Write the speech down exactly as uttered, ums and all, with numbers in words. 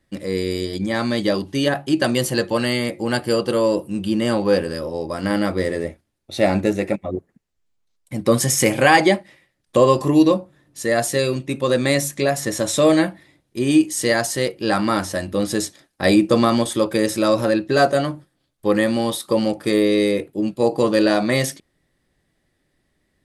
eh, ñame, yautía y también se le pone una que otro guineo verde o banana verde, o sea, antes de que madure. Entonces se raya todo crudo, se hace un tipo de mezcla, se sazona y se hace la masa. Entonces ahí tomamos lo que es la hoja del plátano, ponemos como que un poco de la mezcla